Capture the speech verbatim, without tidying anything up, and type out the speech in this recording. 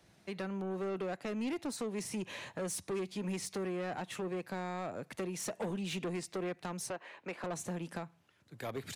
Dan mluvil, do jaké míry to souvisí s pojetím historie a člověka, který se ohlíží do historie. Ptám se Michala Stehlíka. Tak já bych